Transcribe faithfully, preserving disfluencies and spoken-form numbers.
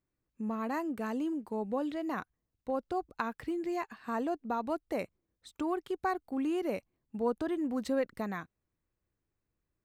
ᱢᱟᱲᱟᱝ ᱜᱟᱹᱞᱤᱢ ᱜᱚᱵᱚᱞ ᱨᱮᱱᱟᱜ ᱯᱚᱛᱚᱵ ᱟᱹᱠᱷᱨᱤᱧ ᱨᱮᱭᱟᱜ ᱦᱟᱞᱚᱛ ᱵᱟᱵᱚᱫᱛᱮ ᱥᱴᱳᱨ ᱠᱤᱯᱟᱨ ᱠᱩᱞᱤᱭᱮ ᱨᱮ ᱵᱚᱛᱚᱨᱤᱧ ᱵᱩᱡᱷᱟᱹᱣᱮᱫ ᱠᱟᱱᱟ ᱾